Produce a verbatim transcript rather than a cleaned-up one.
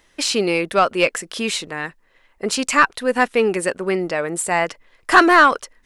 She knew dwelt the executioner, and she tapped with her fingers at the window and said, "Come out!